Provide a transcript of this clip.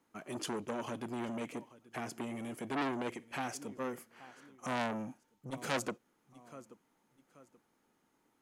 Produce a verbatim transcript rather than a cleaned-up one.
uh, into adulthood, didn't even make it past being an infant, didn't even make it past the birth, um, because the because the